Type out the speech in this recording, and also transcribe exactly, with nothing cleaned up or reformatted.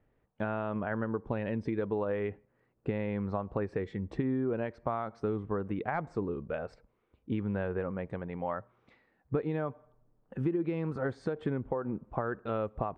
Um, I remember playing N C double A games on PlayStation two and Xbox. Those were the absolute best, even though they don't make them anymore. But, you know, video games are such an important part of pop